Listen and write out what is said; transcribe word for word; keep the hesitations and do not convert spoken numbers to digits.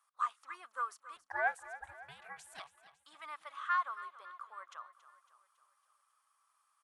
Why, three of those big glasses would have made her sick, even if it had only been cordial.